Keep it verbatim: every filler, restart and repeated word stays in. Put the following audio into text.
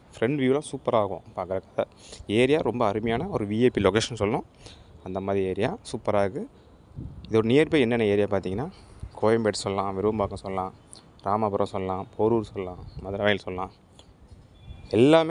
Front வியூலாம் சூப்பராக இருக்கும் பார்க்குறக்க. Area ரொம்ப அருமையான ஒரு விஐபி லொக்கேஷன் சொல்லணும், அந்த மாதிரி ஏரியா சூப்பராக இருக்குது. இதோட நியர்பை என்னென்ன ஏரியா பார்த்தீங்கன்னா கோயம்பேடு சொல்லலாம், விரும்பாக்கம் சொல்லலாம், ராமபுரம் சொல்லலாம், போரூர் சொல்லலாம், மதுரவாயல் சொல்லலாம். எல்லாமே